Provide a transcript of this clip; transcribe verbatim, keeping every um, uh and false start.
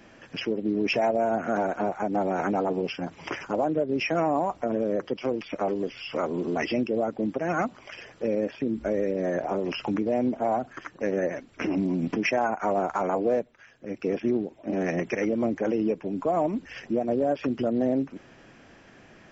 surt dibuixada en la, en la bossa. A banda d'això, eh, tots els, els, la gent que va a comprar eh, sim, eh, els convidem a eh, pujar a la, a la web eh, que es diu eh, creiem en calella punt com, i en allà simplement